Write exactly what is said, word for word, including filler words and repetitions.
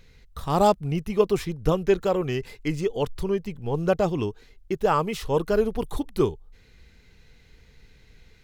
খারাপ নীতিগত সিদ্ধান্তের কারণে এই যে অর্থনৈতিক মন্দাটা হল, এতে আমি সরকারের ওপর ক্ষুব্ধ।